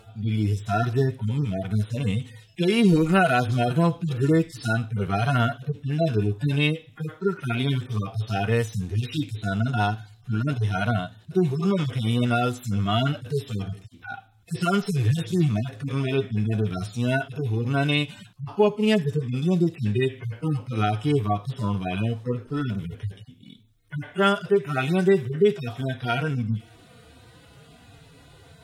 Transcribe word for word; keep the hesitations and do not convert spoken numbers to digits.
ਦਿੱਲੀ ਹਿਸਾਰ ਦੇ ਕੌਮੀ ਮਾਰਗਾਂ ਸਣੇ ਕਈ ਹੋਰਨਾਂ ਰਾਜਮਾਰਗਾਂ ਉੱਤੇ ਜੁੜੇ ਕਿਸਾਨ ਪਰਿਵਾਰਾਂ ਅਤੇ ਪਿੰਡਾਂ ਦੇ ਲੋਕਾਂ ਨੇ ਟਰੈਕਟਰ ਟਰਾਲੀਆਂ ਵਿੱਚ ਵਾਪਸ ਆ ਰਹੇ ਸੰਘਰਸ਼ੀ ਕਿਸਾਨਾਂ ਦਾ ਫੁੱਲਾਂ ਤਿਉਹਾਰਾਂ ਅਤੇ ਹੋਰਨਾਂ ਮਠਿਆਈਆਂ ਨਾਲ ਸਨਮਾਨ ਅਤੇ ਸਵਾਗਤ ਕੀਤਾ। ਕਿਸਾਨ ਸੰਘਰਸ਼ ਦੀ ਹਿਮਾਇਤ ਕਰਨ ਵਾਲੇ ਪਿੰਡਾਂ ਦੇ ਵਾਸੀਆਂ ਅਤੇ ਹੋਰਨਾਂ ਨੇ ਆਪੋ ਆਪਣੀਆਂ ਜਥੇਬੰਦੀਆਂ ਦੇ ਝੰਡੇ ਟਰੈਕਟਰਾਂ ਉੱਪਰ ਲਾ ਕੇ ਵਾਪਸ ਆਉਣ ਵਾਲਿਆਂ ਉੱਪਰ ਫੁੱਲਾਂ ਦੀ ਵਰਖਾ ਕੀਤੀ। ਟਰੈਕਟਰਾਂ ਅਤੇ ਟਰਾਲੀਆਂ ਦੇ ਵੱਡੇ ਕਾਫਲਿਆਂ ਕਾਰਨ